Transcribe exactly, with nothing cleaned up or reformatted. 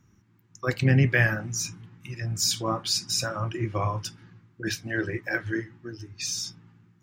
Like many bands, Eden Swap's sound evolved with nearly every release.